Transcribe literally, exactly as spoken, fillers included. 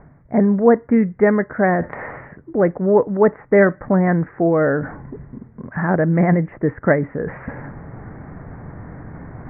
And what do Democrats, like, wh- what's their plan for how to manage this crisis?